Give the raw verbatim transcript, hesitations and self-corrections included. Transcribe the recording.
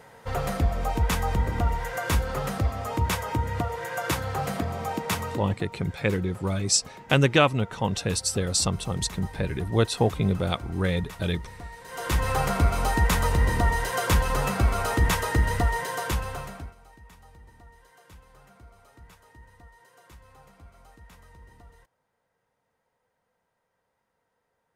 Like a competitive race, and the governor contests there are sometimes competitive. We're talking about red at a...